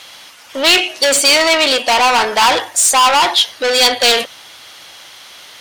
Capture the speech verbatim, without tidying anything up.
Rip decide debilitar a Vandal Savage mediante el